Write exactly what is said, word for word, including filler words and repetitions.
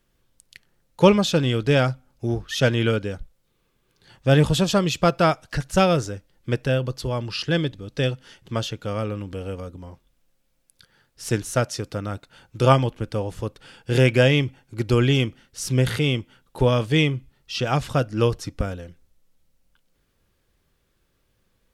כל מה שאני יודע הוא שאני לא יודע. ואני חושב שהמשפט הקצר הזה מתאר בצורה המושלמת ביותר את מה שקרה לנו ברבע הגמר. סנסציות ענק, דרמות מטורפות, רגעים גדולים, שמחים, כואבים, שאף אחד לא ציפה אליהם.